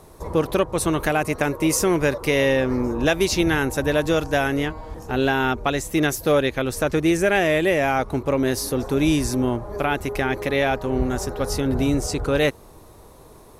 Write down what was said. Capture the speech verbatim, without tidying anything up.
Purtroppo sono calati tantissimo perché la vicinanza della Giordania alla Palestina storica, allo Stato di Israele, ha compromesso il turismo, in pratica ha creato una situazione di insicurezza.